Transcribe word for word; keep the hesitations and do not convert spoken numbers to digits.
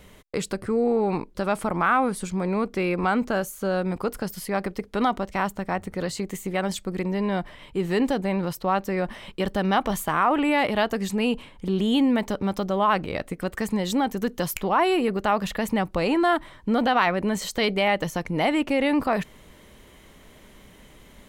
Iš tokių tave formavusių žmonių, tai Mantas Mikuckas, tu su juo kaip tik Pino podcastą ką tik įrašytis į vienas iš pagrindinių į Vinted investuotojų. Ir tame pasaulyje yra toks, žinai, lean metodologija. Tai vad kas nežino, tai tu testuoji, jeigu tau kažkas nepaeina, nu davai, vadinasi, šitą idėją tiesiog neveikia rinkoje.